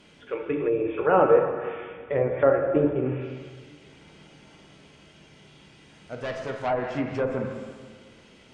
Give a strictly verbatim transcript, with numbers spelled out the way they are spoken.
completely surrounded, and started thinking. A Dexter Fire Chief Justin